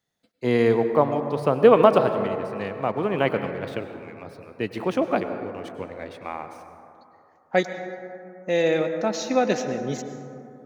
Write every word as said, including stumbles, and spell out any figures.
えー、岡本さん、ではまずはじめにですね、まあ、ご存じない方もいらっしゃると思いますので、自己紹介をよろしくお願いします。はい。えー私はですね、